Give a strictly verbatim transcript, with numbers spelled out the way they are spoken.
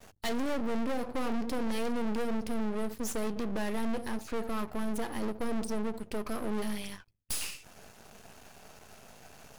aliyegundua kuwa mto Nile ndio mto mrefu zaidi barani Afrika wa kwanza alikuwa mzungu kutoka Ulaya.